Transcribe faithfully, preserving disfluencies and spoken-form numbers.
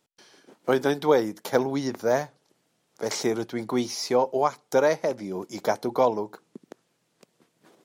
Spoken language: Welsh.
Roeddwn i'n dweud celwyddau, felly rydw i'n gweithio o adre heddiw i gadw golwg.